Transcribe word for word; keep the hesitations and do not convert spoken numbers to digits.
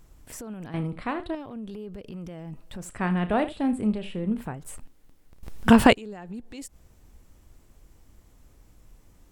Sohn und einen Kater und lebe in der Toskana Deutschlands in der schönen Pfalz. Raffaela, wie bist